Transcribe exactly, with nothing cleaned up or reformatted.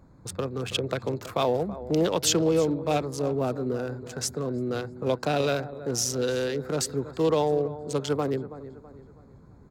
z pewnością taką trwałą, otrzymują bardzo ładne, przestronne lokale z infrastrukturą, z ogrzewaniem